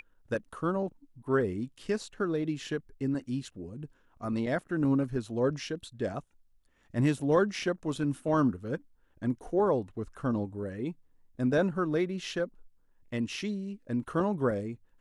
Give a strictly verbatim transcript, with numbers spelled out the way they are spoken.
that Colonel Grey kissed her ladyship in the Eastwood on the afternoon of his lordship's death, and his lordship was informed of it, and quarrelled with Colonel Grey, and then her ladyship and she and Colonel Grey